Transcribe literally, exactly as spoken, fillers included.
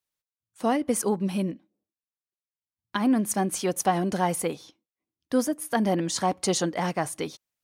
Voll bis oben hin. einundzwanzig Uhr zweiunddreißig. Du sitzt an deinem Schreibtisch und ärgerst dich.